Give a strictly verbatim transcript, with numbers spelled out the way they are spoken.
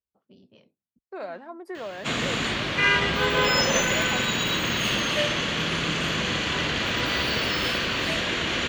一点。对啊，他们这种人是